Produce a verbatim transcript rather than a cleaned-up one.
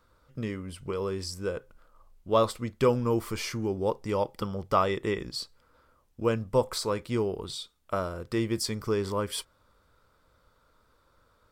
news, Will, is that whilst we don't know for sure what the optimal diet is, when books like yours, uh, David Sinclair's Life